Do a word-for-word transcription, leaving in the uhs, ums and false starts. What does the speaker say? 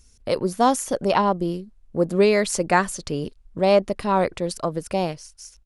It was thus that the abbé, with rare sagacity, read the characters of his guests.